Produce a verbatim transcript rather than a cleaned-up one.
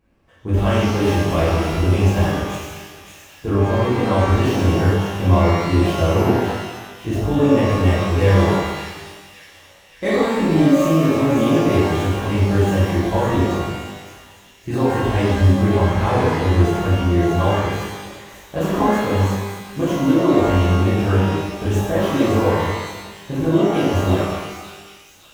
with high-inflation prices living standards. The Republican opposition leader, Kemal Kılıçdaroğlu, is pulling neck and neck with Erdogan. Erdogan can be seen as one of the innovators of twenty-first century populism. He's also tightened his grip on power over his twenty years in office. As a consequence, much liberal opinion in Turkey, but especially abroad, has been looking at his left.